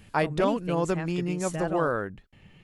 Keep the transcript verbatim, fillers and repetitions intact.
I don't know the meaning of the word.